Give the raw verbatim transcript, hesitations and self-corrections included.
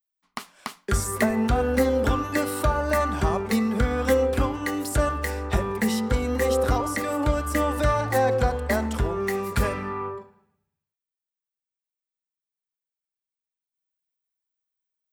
Ist ein Mann in den Brunnen gefallen, hab ihn hören plumpsen. Hätt ich ihn nicht rausgeholt, so wär er glatt ertrunken.